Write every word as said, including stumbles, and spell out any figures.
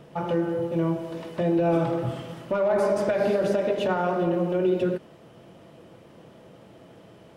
Doctor, you know, and uh, my wife's expecting her second child, you know, no need to